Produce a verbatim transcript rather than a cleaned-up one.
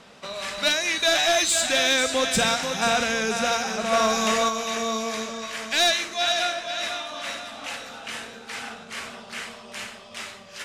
بین عشق مطهر زهرا